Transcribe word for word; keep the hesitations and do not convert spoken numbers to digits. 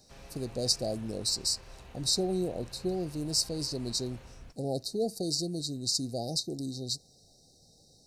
for the best diagnosis. I'm showing you arterial and venous phased imaging. In arterial phased imaging, you see vascular lesions